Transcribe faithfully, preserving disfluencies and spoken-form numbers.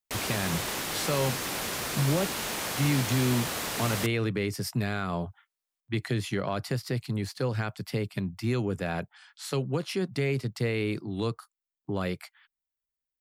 You can. So what do you do on a daily basis now? Because you're autistic and you still have to take and deal with that. So what's your day-to-day look like